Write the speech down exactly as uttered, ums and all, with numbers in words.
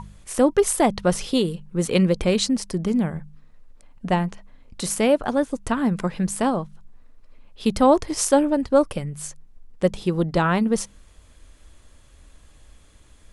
So beset was he with invitations to dinner that, to save a little time for himself, he told his servant Wilkins that he would dine with